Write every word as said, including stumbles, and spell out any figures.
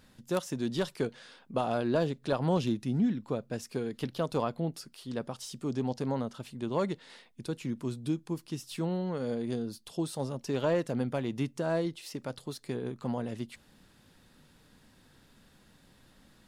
C'est de dire que bah, là, j'ai, clairement, j'ai été nul, quoi, parce que quelqu'un te raconte qu'il a participé au démantèlement d'un trafic de drogue, et toi, tu lui poses deux pauvres questions, euh, trop sans intérêt, t'as même pas les détails, tu sais pas trop ce que, comment elle a vécu.